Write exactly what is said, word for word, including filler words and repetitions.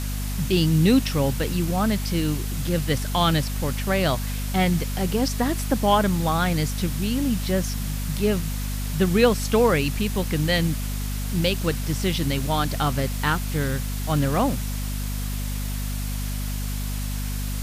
being neutral, but you wanted to give this honest portrayal. And I guess that's the bottom line, is to really just give the real story. People can then make what decision they want of it after on their own.